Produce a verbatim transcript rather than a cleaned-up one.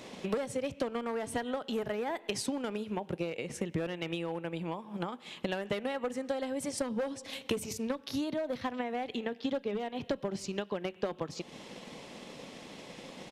voy a hacer esto, no, no voy a hacerlo, y en realidad es uno mismo, porque es el peor enemigo uno mismo, ¿no? El noventa y nueve por ciento de las veces sos vos que decís, no quiero dejarme ver y no quiero que vean esto por si no conecto o por si...